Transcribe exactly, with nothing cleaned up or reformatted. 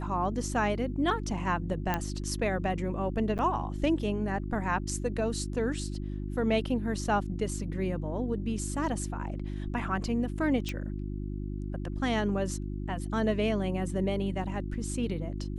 Paul decided not to have the best spare bedroom opened at all, thinking that perhaps the ghost's thirst for making herself disagreeable would be satisfied by haunting the furniture. But the plan was as unavailing as the many that had preceded it.